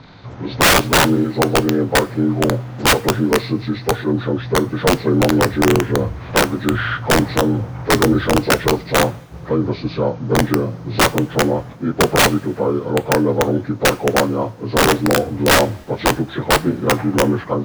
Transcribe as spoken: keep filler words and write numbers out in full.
Zostało z nami założenie parkingu. Na to inwestycji sto siedemdziesiąt cztery tysiące i mam nadzieję, że tak gdzieś końcem tego miesiąca czerwca ta inwestycja będzie zakończona i poprawi tutaj lokalne warunki parkowania zarówno dla pacjentów przychodni, jak i dla mieszkańców.